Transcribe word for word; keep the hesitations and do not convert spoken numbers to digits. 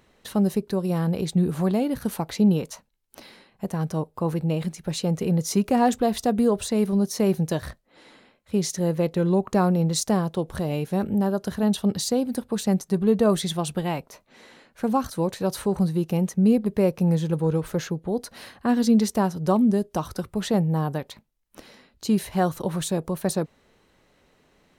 van de Victorianen is nu volledig gevaccineerd. Het aantal covid negentien patiënten in het ziekenhuis blijft stabiel op zevenhonderdzeventig. Gisteren werd de lockdown in de staat opgeheven nadat de grens van zeventig procent dubbele dosis was bereikt. Verwacht wordt dat volgend weekend meer beperkingen zullen worden versoepeld, aangezien de staat dan de tachtig procent nadert. Chief Health Officer professor